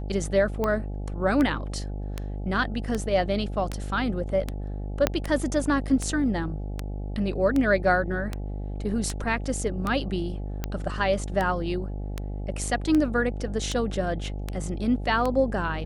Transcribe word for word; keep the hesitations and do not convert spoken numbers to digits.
It is therefore thrown out, not because they have any fault to find with it, but because it does not concern them, and the ordinary gardener, to whose practice it might be of the highest value, accepting the verdict of the show judge as an infallible guide,